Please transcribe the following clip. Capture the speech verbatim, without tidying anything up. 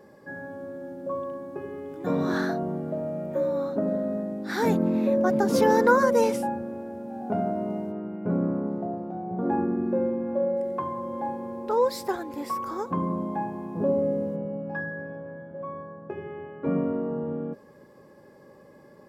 ノア、ノア、はい、私はノアです。どうしたんですか？